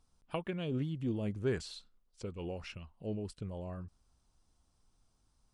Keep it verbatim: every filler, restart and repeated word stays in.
"How can I leave you like this?" said Alosha, almost in alarm.